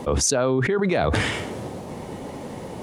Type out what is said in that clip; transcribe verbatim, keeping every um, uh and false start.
So here we go.